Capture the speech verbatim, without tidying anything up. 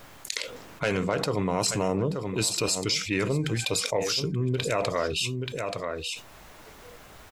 Eine weitere Maßnahme ist das Beschweren durch das Aufschütten mit Erdreich.